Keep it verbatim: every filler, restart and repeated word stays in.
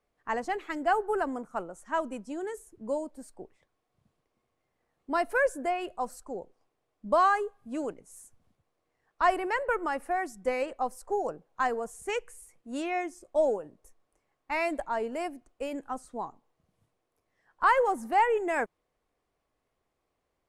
علشان هنجاوبه لما نخلص. How did Yunus go to school? My first day of school by Yunus. I remember my first day of school. I was six years old and I lived in Aswan. I was very nervous.